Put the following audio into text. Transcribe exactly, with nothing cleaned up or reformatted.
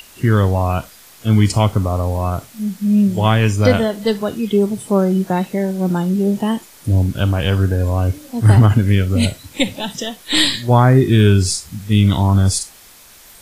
hear a lot and we talk about a lot. Mm-hmm. Why is that? Did, the, did what you do before you got here remind you of that? Well, in my everyday life, okay. reminded me of that. Okay, gotcha. Why is being honest